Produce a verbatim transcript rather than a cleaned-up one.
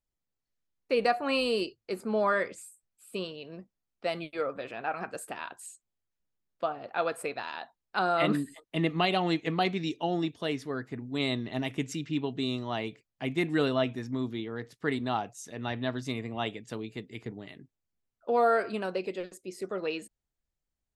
They definitely, it's more seen than Eurovision. I don't have the stats, but I would say that. Um, and and it might only it might be the only place where it could win. And I could see people being like, I did really like this movie, or it's pretty nuts, and I've never seen anything like it, so we could it could win. Or, you know, they could just be super lazy